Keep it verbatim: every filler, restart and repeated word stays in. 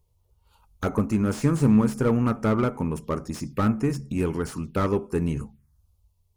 A continuación se muestra una tabla con los participantes y el resultado obtenido.